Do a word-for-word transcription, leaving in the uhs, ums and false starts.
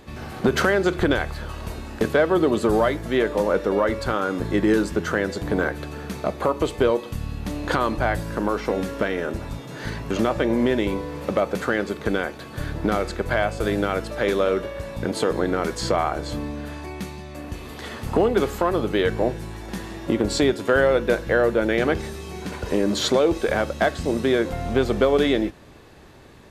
The Transit Connect. If ever there was the right vehicle at the right time, it is the Transit Connect. A purpose-built, compact commercial van. There's nothing mini about the Transit Connect. Not its capacity, not its payload, and certainly not its size. Going to the front of the vehicle, you can see it's very aerodynamic and sloped, to have excellent visibility, and